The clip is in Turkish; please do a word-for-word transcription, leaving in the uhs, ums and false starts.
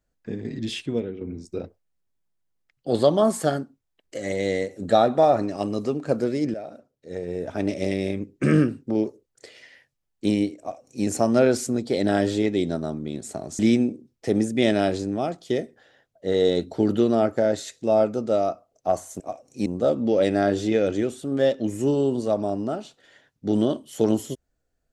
e, ilişki var aramızda. O zaman sen eee, galiba hani anladığım kadarıyla eee, hani eee, bu i- a- insanlar arasındaki enerjiye de inanan bir insansın. Lean, temiz bir enerjin var ki eee, kurduğun arkadaşlıklarda da aslında bu enerjiyi arıyorsun ve uzun zamanlar bunu sorunsuz